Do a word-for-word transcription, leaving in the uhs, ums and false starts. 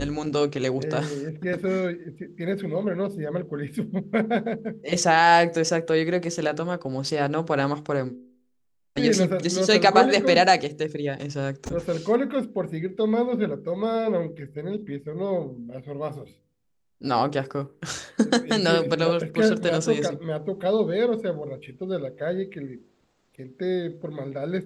el mundo que le gusta. Eh, es que eso eh, tiene su nombre, ¿no? Se llama alcoholismo. Exacto, exacto. Yo creo que se la toma como sea, ¿no? Por más por... em- Yo Sí, sí, los, al- yo sí los soy capaz de alcohólicos, esperar a que esté fría. Exacto. los alcohólicos por seguir tomando se la toman aunque estén en el piso, ¿no? A sorbazos. No, qué asco. Es, es No, que, me ha- es pero por que suerte me no ha soy toca- así. me ha tocado ver, o sea, borrachitos de la calle que, le- gente por maldad les